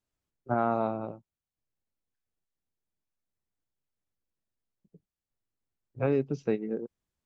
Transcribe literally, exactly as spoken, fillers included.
हाँ। यार ये तो सही है।